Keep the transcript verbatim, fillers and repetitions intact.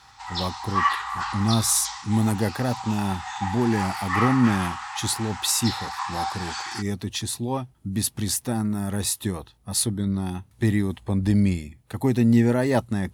вокруг. У нас многократно более огромное число психов вокруг. И это число беспрестанно растет, особенно в период пандемии. Какое-то невероятное